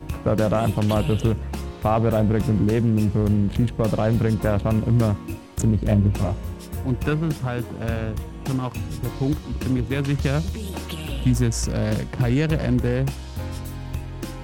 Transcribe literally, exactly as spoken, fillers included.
der, der da einfach mal ein bisschen Farbe reinbringt und Leben in so einen Skisport reinbringt, der schon immer ziemlich ähnlich war. Und das ist halt äh, schon auch der Punkt, ich bin mir sehr sicher, dieses äh, Karriereende